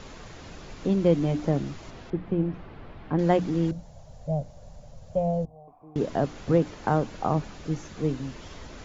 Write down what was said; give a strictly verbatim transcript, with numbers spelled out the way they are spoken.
in the near term. It seems unlikely that there will be a breakout of this range.